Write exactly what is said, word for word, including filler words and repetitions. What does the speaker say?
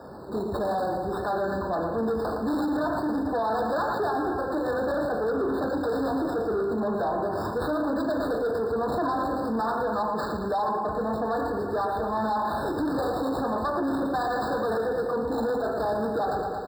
il, il riscaldamento quale. Quindi vi ringrazio di cuore, grazie anche perché mi avete lascito le luci anche per il nostro stato l'ultimo vlog. E sono contenta che sia piaciuto, non so mai se si mangiano questi vlog, perché non so mai se vi piacciono o no. Invece insomma fatemi sapere se volete che continui perché mi piace.